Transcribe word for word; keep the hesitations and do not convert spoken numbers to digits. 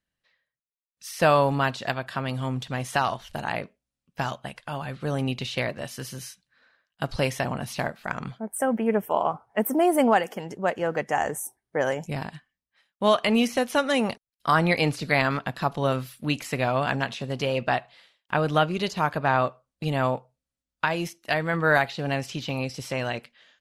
so much of a coming home to myself that I felt like, oh, I really need to share this. This is a place I want to start from. That's so beautiful. It's amazing what it can, what yoga does, really. Yeah. Well, and you said something on your Instagram a couple of weeks ago. I'm not sure the day, but I would love you to talk about, you know, I used, I remember actually when I was teaching, I used to say like,